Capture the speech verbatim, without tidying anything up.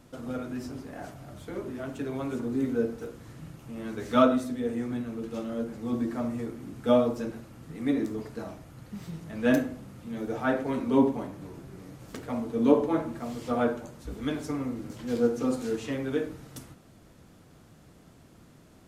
But they says, yeah, absolutely. Aren't you the ones that believe that, uh, you know, that God used to be a human and lived on earth and will become gods? And they immediately look down. And then, you know, the high point and low point. We come with the low point and come with the high point. So the minute someone, you know, that's us, they're ashamed of it,